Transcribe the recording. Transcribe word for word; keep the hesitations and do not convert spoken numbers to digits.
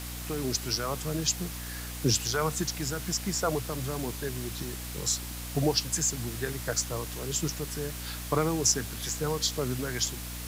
той унищожава това нещо, унищожава всички записки и само там двама от неговите помощници са го видели как става това нещо, защото се правилно се е притеснява, че това веднага ще